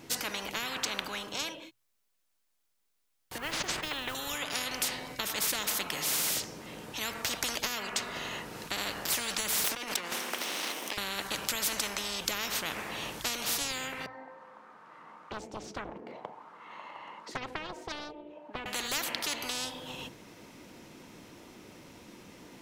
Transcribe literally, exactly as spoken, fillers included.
coming out and going in. This is the lower end of esophagus, you know, peeping out uh, through this window uh, present in the diaphragm. And here is the stomach. So if I say that the left kidney